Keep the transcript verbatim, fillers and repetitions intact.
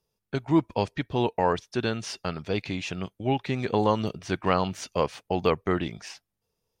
A group of people or students on vacation walking along the grounds of older buildings.